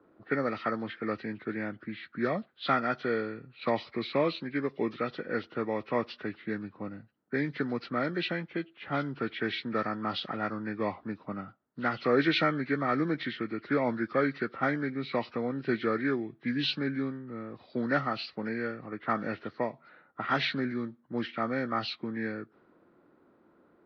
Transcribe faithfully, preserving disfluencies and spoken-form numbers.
ممکنه بالاخره مشکلات اینطوری هم پیش بیاد. صنعت ساخت و ساز میگه به قدرت ارتباطات تکیه میکنه، به این که مطمئن بشن که چند تا چشم دارن مسئله رو نگاه میکنن. نتایجش هم میگه معلومه چی شده. توی آمریکایی که پنج میلیون ساختمان تجاری و دویست میلیون خونه هست، خونه حالا کم ارتفاع، و هشت میلیون مجتمع مسکونی